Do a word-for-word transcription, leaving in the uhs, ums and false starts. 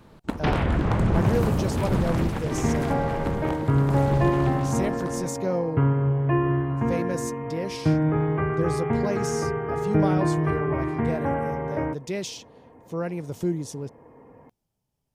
Uh, I really just want to go read this uh, San Francisco famous dish. There's a place a few miles from here where I can get it. And the, the dish, for any of the foodies who listen,